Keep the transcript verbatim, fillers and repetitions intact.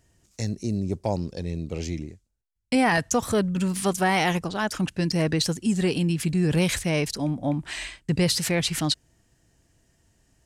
En in Japan en in Brazilië. Ja, toch wat wij eigenlijk als uitgangspunt hebben is dat iedere individu recht heeft om, om de beste versie van